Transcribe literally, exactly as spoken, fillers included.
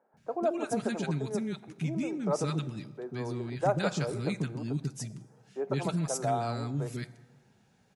תראו לעצמכם שאתם רוצים להיות פקידים במשרד הבריאות, באיזו יחידה שאחראית על בריאות הציבור. ויש לכם השכלה וותק.